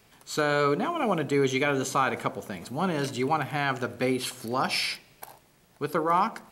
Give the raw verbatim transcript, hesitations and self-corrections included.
So now what I want to do is you got to decide a couple things. One is, do you want to have the base flush with the rock,